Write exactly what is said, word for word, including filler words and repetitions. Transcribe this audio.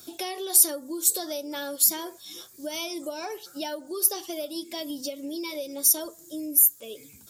Carlos Augusto de Nassau-Weilburg y Augusta Federica Guillermina de Nassau-Idstein.